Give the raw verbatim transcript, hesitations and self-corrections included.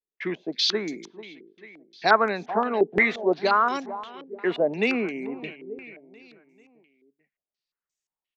to succeed. Having internal peace with God is a need